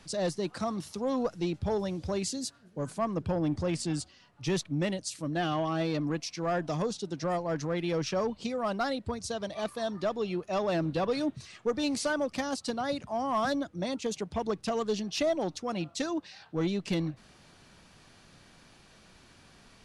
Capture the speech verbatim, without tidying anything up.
as they come through the polling places, or from the polling places just minutes from now. I am Rich Girard, the host of the Draw at Large radio show here on ninety point seven F M W L M W. We're being simulcast tonight on Manchester Public Television Channel twenty-two, where you can